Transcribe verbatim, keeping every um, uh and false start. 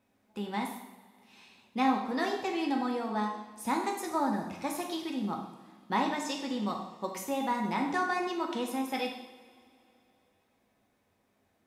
ています。なおこのインタビューの模様はさんがつ号の高崎フリも前橋フリも北西版南東版にも掲載され